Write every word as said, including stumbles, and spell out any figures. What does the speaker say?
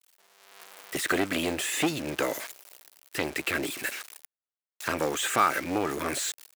Det skulle bli en fin dag, tänkte kaninen. Han var hos farmor och hans